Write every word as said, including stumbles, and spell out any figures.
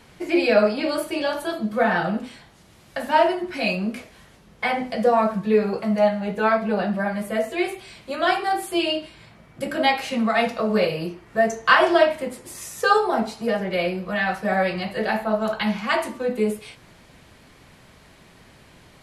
In this video you will see lots of brown, a vibrant pink and a dark blue, and then with dark blue and brown accessories. You might not see the connection right away, but I liked it so much the other day when I was wearing it that I felt, well, I had to put this